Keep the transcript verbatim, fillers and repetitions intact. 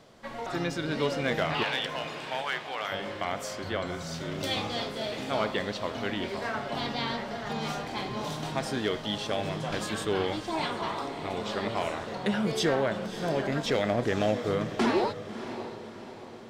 这边是不是都是那个点了以后猫会过来把它吃掉的食物？对对对。那我来点个巧克力好。大家注意看。它是有低消吗？还是说？那我选好了。哎，还有酒哎，那我点酒，然后给猫喝。